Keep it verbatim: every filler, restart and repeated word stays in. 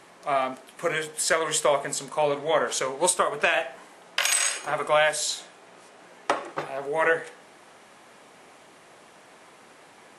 um, put a celery stalk in some cold water. So we'll start with that. I have a glass, I have water,